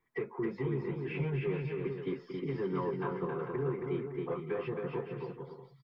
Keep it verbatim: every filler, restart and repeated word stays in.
The cuisine changes with the seasonal availability of vegetables.